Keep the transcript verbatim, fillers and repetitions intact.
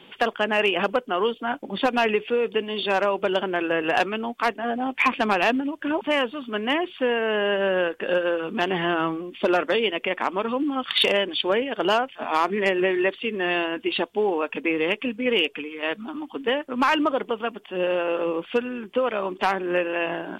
في القنارية هبطنا روسنا وصلنا لفو بدنا نجارة وبلغنا الأمن وقعدنا بحثنا مع الأمن وكهو فيزوز من الناس معناها في الأربعين هكاك عمرهم خشان شوي غلاف عاملين لابسين دي شابو كبير هيك البيريك اللي من قدام مع المغرب بالضبط في الدورة متاع